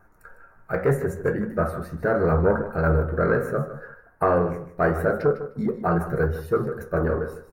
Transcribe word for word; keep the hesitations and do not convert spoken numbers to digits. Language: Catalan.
Aquest esperit va suscitar l'amor a la naturalesa, al paisatge i a les tradicions espanyoles.